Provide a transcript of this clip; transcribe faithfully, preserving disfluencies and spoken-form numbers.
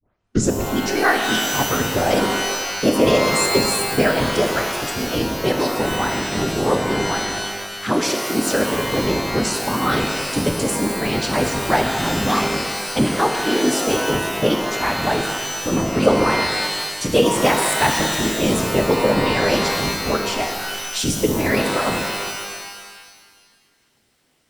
Is a patriarchy ever good? If it is, is there a difference between a biblical one and a worldly one? How should conservative women respond to the disenfranchised red pill men? And how can we make a fake trad life from a real life? Today's guest specialty is biblical marriage and courtship. She's been married for